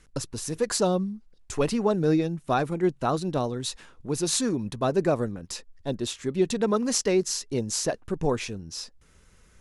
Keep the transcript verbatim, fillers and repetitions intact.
A specific sum, twenty-one million five hundred thousand dollars, was assumed by the government and distributed among the states in set proportions.